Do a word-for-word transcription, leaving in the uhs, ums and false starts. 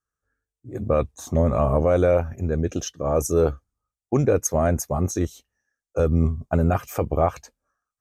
hier in Bad Neuenahr-Ahrweiler in der Mittelstraße hundertzweiundzwanzig ähm, eine Nacht verbracht